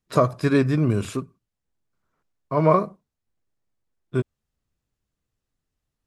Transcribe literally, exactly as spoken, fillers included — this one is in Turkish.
takdir edilmiyorsun. Ama